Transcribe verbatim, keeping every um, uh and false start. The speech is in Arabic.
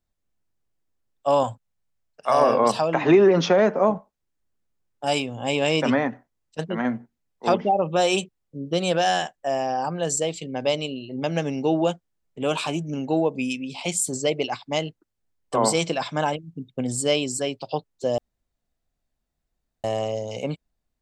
اه. اه آه، اه بتحاول. تحليل الانشاءات، اه. ايوه ايوه، هي دي. تمام. فانت تمام. تحاول قول. تعرف بقى ايه الدنيا بقى آه عامله ازاي في المباني، المبنى من جوه، اللي هو الحديد من جوه بي- بيحس ازاي بالاحمال، توزيعة اه. الأحمال عليه ممكن تكون إزاي إزاي تحط آه،